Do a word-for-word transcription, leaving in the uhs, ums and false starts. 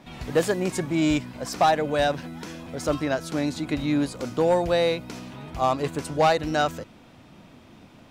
It doesn't need to be a spider web or something that swings. You could use a doorway um, if it's wide enough.